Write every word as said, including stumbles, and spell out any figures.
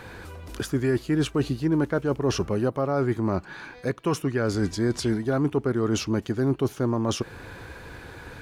στη διαχείριση που έχει γίνει με κάποια πρόσωπα. Για παράδειγμα, εκτός του Γιαζίτζη, έτσι, για να μην το περιορίσουμε και δεν είναι το θέμα μας.